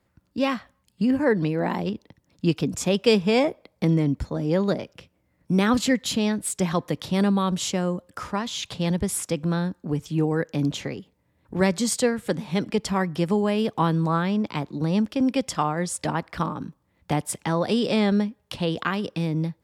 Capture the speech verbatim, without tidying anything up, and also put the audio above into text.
Yeah, you heard me right. You can take a hit and then play a lick. Now's your chance to help the Canna Mom Show crush cannabis stigma with your entry. Register for the hemp guitar giveaway online at lamkin guitars dot com. That's L A M K I N